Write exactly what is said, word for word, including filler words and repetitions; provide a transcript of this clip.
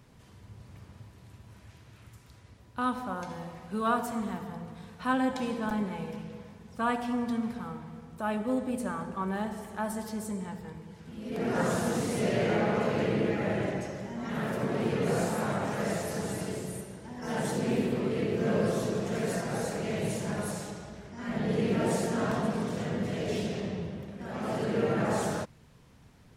Our Father, who art in heaven, hallowed be thy name. Thy kingdom come, thy will be done on earth as it is in heaven. Give us this day our daily bread, and forgive us our trespasses, as we forgive those who trespass against us. And lead us not into temptation, but deliver us.